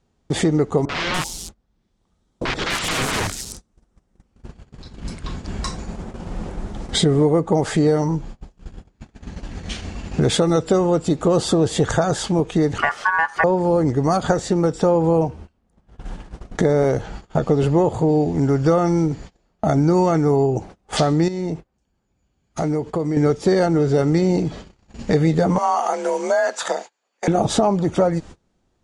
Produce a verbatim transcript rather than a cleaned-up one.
filmekam je vous reconfirme לשון הטובו תיקוסו שיחסמו כי טובו נגמר חסים הטובו שהקדוש ברוך הוא נודון אנו אנו פמי אנו communauté אנו זמי évidemment à nos maîtres et l'ensemble du qualité